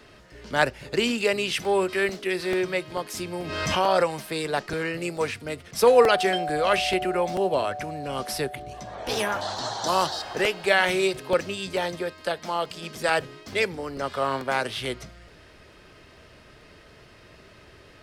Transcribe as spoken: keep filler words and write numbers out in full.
Már régen is volt öntöző, meg maximum háromféle kölni, most meg szól a csöngő, azt se tudom, hova tudnak szökni. Pia, ma reggel hétkor négyen jöttek ma a képzád, nem mondnak a verset.